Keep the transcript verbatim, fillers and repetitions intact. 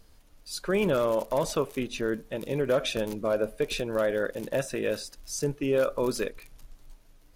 Scrino also featured an introduction by the fiction writer and essayist Cynthia Ozick.